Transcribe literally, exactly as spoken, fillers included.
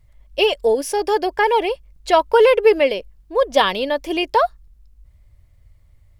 ଏ ଔଷଧ ଦୋକାନରେ ଚକୋଲେଟ୍ ବି ମିଳେ! ମୁଁ ଜାଣି ନଥିଲି ତ!